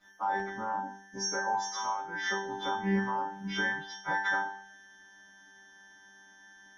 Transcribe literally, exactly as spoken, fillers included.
Eigner ist der australische Unternehmer James Packer.